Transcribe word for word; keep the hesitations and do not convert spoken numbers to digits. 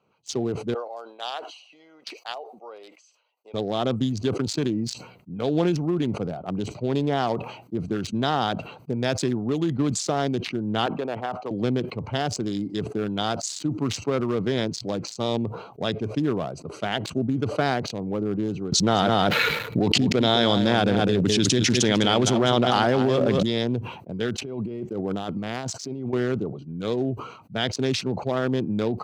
So if there are not huge outbreaks in a lot of these different cities, no one is rooting for that. I'm just pointing out, if there's not, then that's a really good sign that you're not going to have to limit capacity if they're not super spreader events like some like to theorize. The facts will be the facts on whether it is or it's not. We'll keep an eye on that. And it was just interesting. I mean, I was around Iowa again, and their tailgate, there were not masks anywhere. There was no vaccination requirement, no